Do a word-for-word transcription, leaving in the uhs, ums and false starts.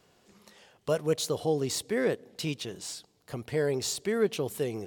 but which the Holy Spirit teaches, comparing spiritual things